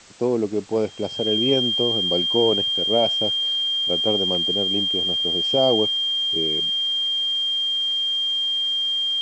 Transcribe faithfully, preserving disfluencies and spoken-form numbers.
todo lo que pueda desplazar el viento, en balcones, terrazas, tratar de mantener limpios nuestros desagües, eh,